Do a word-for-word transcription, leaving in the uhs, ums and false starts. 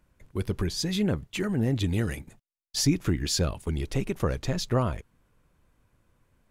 With the precision of German engineering, see it for yourself when you take it for a test drive.